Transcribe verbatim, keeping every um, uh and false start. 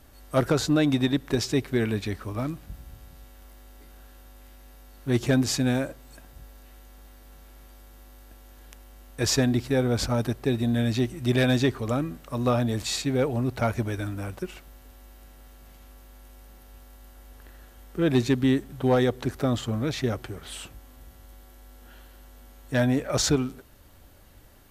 arkasından gidilip destek verilecek olan ve kendisine esenlikler ve saadetler dinlenecek, dilenecek olan Allah'ın elçisi ve onu takip edenlerdir. Böylece bir dua yaptıktan sonra şey yapıyoruz. Yani asıl